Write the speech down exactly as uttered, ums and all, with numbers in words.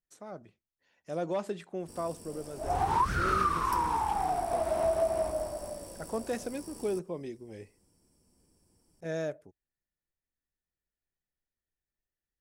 sabe? Ela gosta de contar os problemas dela pra você e você, tipo, não toca. Acontece a mesma coisa comigo, velho. É, pô.